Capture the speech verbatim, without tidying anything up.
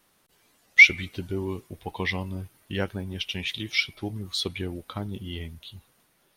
"Przybity były, upokorzony i jak najnieszczęśliwszy tłumił w sobie łkanie i jęki."